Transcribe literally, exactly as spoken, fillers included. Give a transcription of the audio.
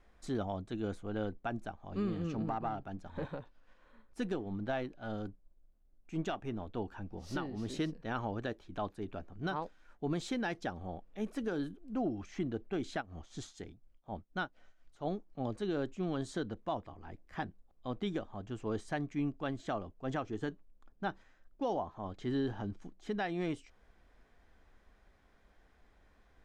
是哦，这个所谓的班长哈，因为凶巴巴的班长哈，嗯嗯嗯这个我们在呃军教片哦都有看过。那我们先等一下我会再提到这一段。那我们先来讲哦，哎，这个入伍训的对象哦是谁？哦，那从哦这个军文社的报道来看，哦，第一个哈就所谓三军官校的官校学生。那过往哈其实很复，现在因为